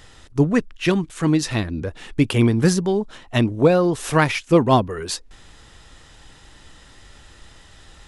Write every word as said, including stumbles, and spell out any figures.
The whip jumped from his hand, became invisible, and well thrashed the robbers.